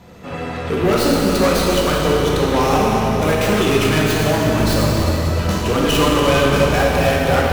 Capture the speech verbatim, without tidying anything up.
It wasn't until I switched my focus to WoW that I truly transformed myself. Join the show on the web at